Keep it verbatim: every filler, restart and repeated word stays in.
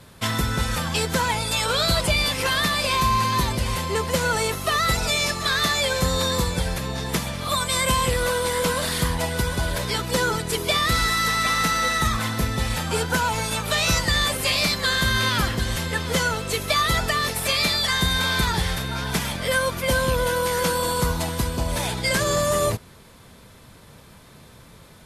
И порой не утихает. Люблю и понимаю. Умираю. Люблю тебя. И боль невыносима. Люблю тебя так сильно. Люблю. Люблю.